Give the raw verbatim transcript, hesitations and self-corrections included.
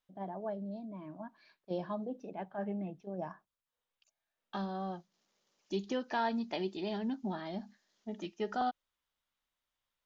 người ta đã quay như thế nào á, thì không biết chị đã coi phim này chưa vậy? Ờ, chị chưa coi nhưng tại vì chị đang ở nước ngoài á nên chị chưa có